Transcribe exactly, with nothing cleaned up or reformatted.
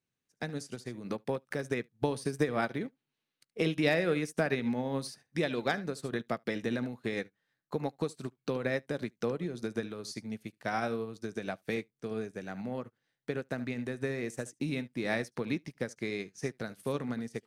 a nuestro segundo podcast de Voces de Barrio. El día de hoy estaremos dialogando sobre el papel de la mujer como constructora de territorios, desde los significados, desde el afecto, desde el amor, pero también desde esas identidades políticas que se transforman y se